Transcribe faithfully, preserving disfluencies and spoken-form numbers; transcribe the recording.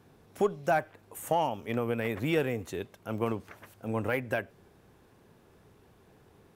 put that form, you know, when I rearrange it, I'm going to, I'm going to write that